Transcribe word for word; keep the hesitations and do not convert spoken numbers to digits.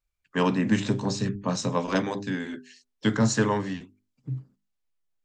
Mais au début, je te conseille pas, ça va vraiment te, te casser l'envie.